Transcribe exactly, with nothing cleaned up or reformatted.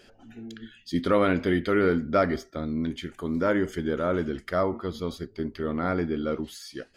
Si trova nel territorio del Daghestan, nel circondario federale del Caucaso settentrionale della Russia.